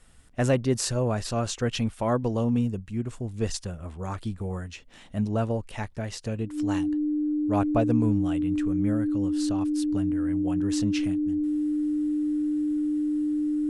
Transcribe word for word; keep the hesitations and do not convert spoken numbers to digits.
As I did so, I saw stretching far below me the beautiful vista of rocky gorge and level cacti-studded flat, wrought by the moonlight into a miracle of soft splendor and wondrous enchantment.